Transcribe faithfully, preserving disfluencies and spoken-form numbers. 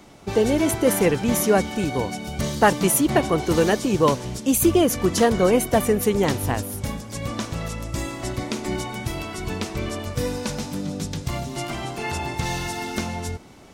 Tener este servicio activo. Participa con tu donativo y sigue escuchando estas enseñanzas.